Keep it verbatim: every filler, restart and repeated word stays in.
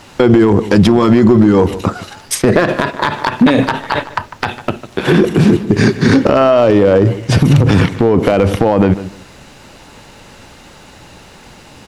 É meu, é de um amigo meu. Ai, ai. Pô, cara, foda.